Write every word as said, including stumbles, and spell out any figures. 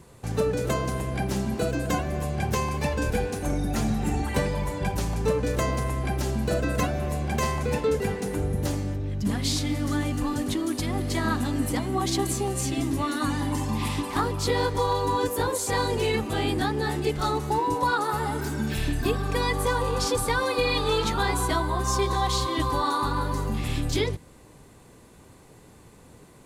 那是外婆拄着杖，将我手轻轻挽，踏着薄雾走向余晖，暖暖的澎湖湾。一个脚印是笑语一串，笑我许多时光。